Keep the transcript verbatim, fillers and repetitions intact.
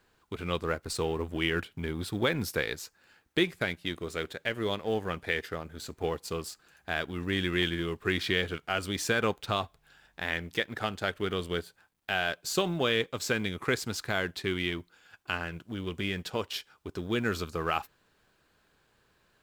with another episode of Weird News Wednesdays. Big thank you goes out to everyone over on Patreon who supports us. Uh, we really, really do appreciate it. As we said up top, and get in contact with us with uh, some way of sending a Christmas card to you, and we will be in touch with the winners of the raffle.